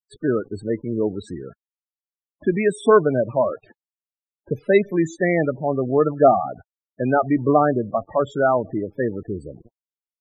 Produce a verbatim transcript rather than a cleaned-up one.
Spirit is making you overseer. To be a servant at heart, to faithfully stand upon the Word of God and not be blinded by partiality or favoritism.